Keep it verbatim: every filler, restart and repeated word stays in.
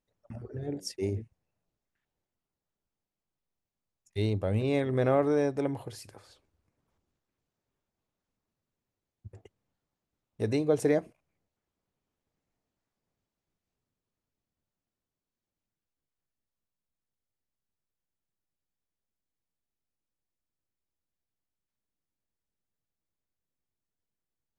Manuel, sí, sí, para mí el menor de, de los mejorcitos. ¿Y a ti cuál sería?